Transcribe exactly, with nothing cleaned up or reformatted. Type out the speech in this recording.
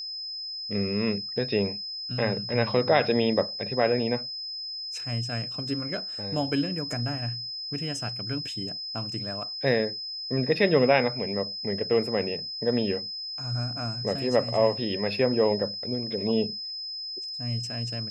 อืมก็จริงอ่าอืมอนาคตอืมอืมก็อาจจะมีแบบอธิบายเรื่องนี้เนาะใช่ใช่ความจริงมันก็มองเป็นอ่าเรื่องเดียวกันได้นะวิทยาศาสตร์กับเรื่องผีอะเอาจริงแล้วอะเออมันก็เชื่อมโยงกันได้นะเหมือนแบบเหมือนการ์ตูนสมัยนี้มันก็มีอยู่อ่าฮะอ่าใช่แบบที่แบบเอาใช่ใช่ผีมาเชื่อมโยงกับนู่นกับนี่ ใช่ใช่ใช่